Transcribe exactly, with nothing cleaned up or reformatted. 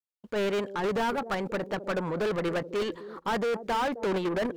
பெயரின் அரிதாக பயன்படுத்தப்படும் முதல் வடிவத்தில் அது தாழ் தொனியுடன்